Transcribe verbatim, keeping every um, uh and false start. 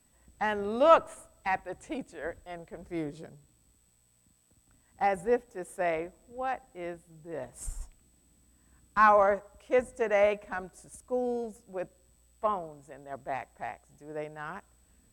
and looks at the teacher in confusion, as if to say, what is this? Our kids today come to schools with phones in their backpacks, do they not?